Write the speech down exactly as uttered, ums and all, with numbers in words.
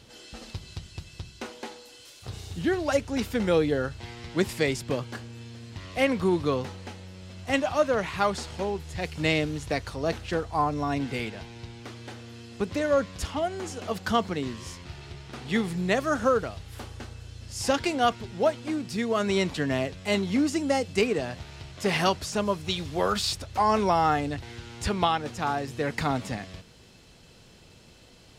You're likely familiar with Facebook and Google and other household tech names that collect your online data. But there are tons of companies you've never heard of sucking up what you do on the internet and using that data to help some of the worst online to monetize their content.